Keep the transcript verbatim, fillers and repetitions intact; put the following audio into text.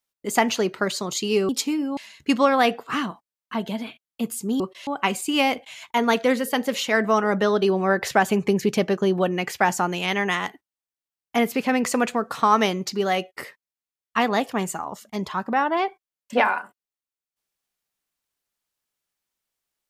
essentially personal to you. Me too. People are like, wow, I get it. It's me. I see it. And like, there's a sense of shared vulnerability when we're expressing things we typically wouldn't express on the internet. And it's becoming so much more common to be like, I like myself and talk about it. Yeah.